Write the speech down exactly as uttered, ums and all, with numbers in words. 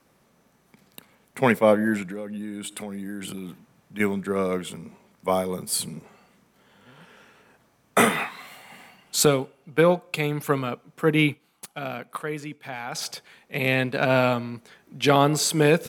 twenty-five years of drug use, twenty years of dealing drugs and violence. And so Bill came from a pretty uh, crazy past, and um, John Smith